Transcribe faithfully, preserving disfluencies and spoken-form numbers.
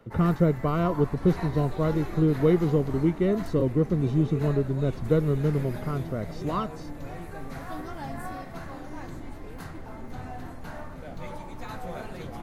The contract buyout with the Pistons on Friday cleared waivers over the weekend, so Griffin is using one of the Nets' veteran minimum contract slots.